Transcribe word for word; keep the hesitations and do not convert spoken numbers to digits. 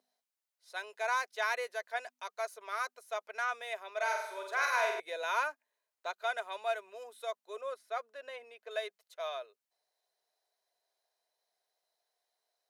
शंकराचार्य जखन अकस्मात् सपनामे हमरा सोझाँ आबि गेलाह तखन हमर मुँहसँ कोनो शब्द नहि निकलैत छल।